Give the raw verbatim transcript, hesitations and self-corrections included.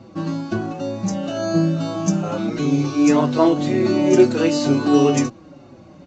Ami, entends-tu le cri sourd du